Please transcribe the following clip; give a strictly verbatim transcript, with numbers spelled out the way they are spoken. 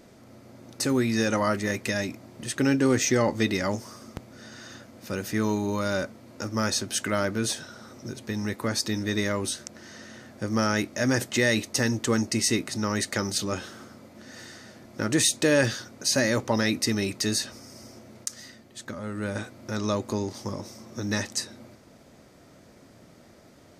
two E Z O R J K. Just going to do a short video for a few uh, of my subscribers that's been requesting videos of my M F J ten twenty-six noise canceller. Now just uh, set it up on eighty meters. Just got a, uh, a local, well, a net.